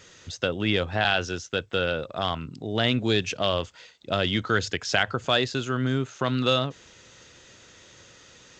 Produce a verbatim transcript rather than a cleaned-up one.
that Leo has is that the um, language of uh, Eucharistic sacrifice is removed from the